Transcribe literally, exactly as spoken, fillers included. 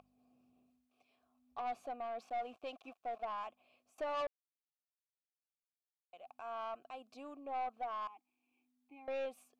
Awesome, Araceli. Thank you for that. So, um, I do know that there is